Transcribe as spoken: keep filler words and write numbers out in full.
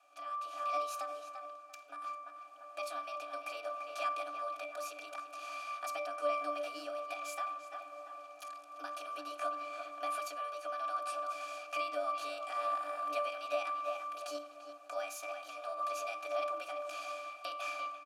realista, ma personalmente non credo che abbiano molte possibilità. Aspetto ancora il nome che io ho in testa, ma che non vi dico. Beh, forse ve lo dico, ma non oggi. Credo che uh, di avere un'idea di chi può essere il nuovo Presidente della Repubblica.